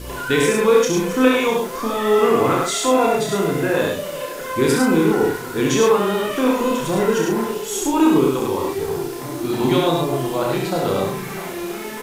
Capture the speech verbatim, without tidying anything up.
넥센과의 준 플레이오프를 워낙 치열하게 치렀는데 예상외로 엘지가 받는 플레이오프는 저 상대가 조금 수월해 보였던 것 같아요. 그 노경환 선수가 일 차전